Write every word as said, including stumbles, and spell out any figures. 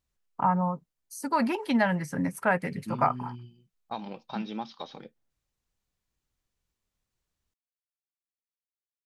あの、すごい元気になるんですよね、疲れてる時うーとか。ん。あ、もう感じますか、それ。